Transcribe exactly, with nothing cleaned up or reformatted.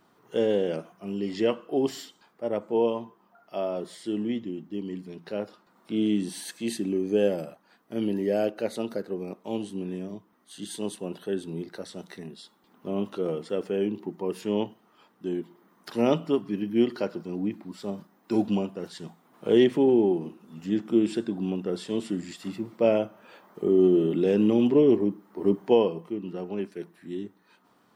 est en légère hausse par rapport à celui de deux mille vingt-quatre qui, qui s'élevait à un milliard quatre cent quatre-vingt-onze millions six cent soixante-treize mille quatre cent quinze. Donc, euh, ça fait une proportion de trente virgule quatre-vingt-huit pour cent d'augmentation. Et il faut dire que cette augmentation se justifie par euh, les nombreux reports que nous avons effectués